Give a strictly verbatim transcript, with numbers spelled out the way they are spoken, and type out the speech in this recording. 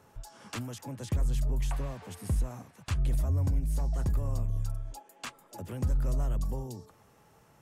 Umas quantas casas, poucos tropas de salta. Quem fala muito salta a corda. Aprende a calar a boca.